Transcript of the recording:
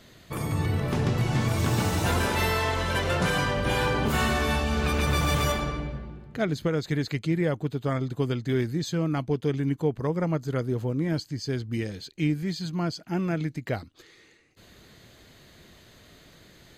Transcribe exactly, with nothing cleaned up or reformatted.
Καλησπέρα κυρίες και κύριοι, ακούτε το αναλυτικό δελτίο ειδήσεων από το ελληνικό πρόγραμμα της ραδιοφωνίας της ες μπι ες. Οι ειδήσεις μας αναλυτικά.